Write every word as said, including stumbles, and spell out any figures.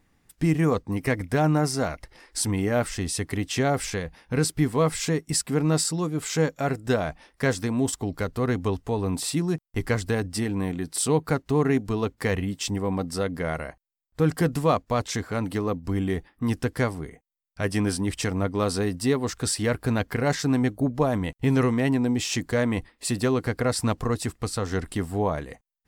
Вперед, никогда назад! Смеявшаяся, кричавшая, распевавшая и сквернословившая орда, каждый мускул которой был полон силы и каждое отдельное лицо которой было коричневым от загара. Только два падших ангела были не таковы. Один из них черноглазая девушка с ярко накрашенными губами и нарумяненными щеками сидела как раз напротив пассажирки в вуале.